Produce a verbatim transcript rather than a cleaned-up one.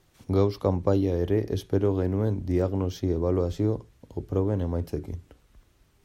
Gauss kanpaia ere espero genuen diagnosi-ebaluazio proben emaitzekin.